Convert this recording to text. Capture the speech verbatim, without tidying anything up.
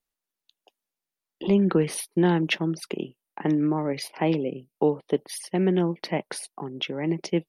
Linguists Noam Chomsky and Maurice Haley authored seminal texts on generative